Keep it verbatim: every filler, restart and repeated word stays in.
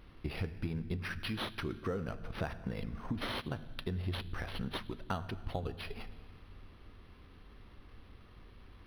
He had been introduced to a grown-up of that name who slept in his presence without apology.